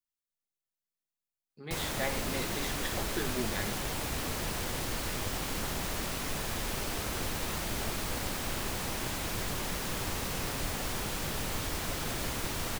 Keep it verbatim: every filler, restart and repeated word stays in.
مش يعني م مش مش خط هجوم يعني.